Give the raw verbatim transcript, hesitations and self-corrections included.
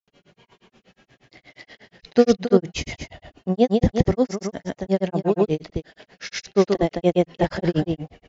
Что, дочь, нет, нет, просто не работает что-то эта хрень.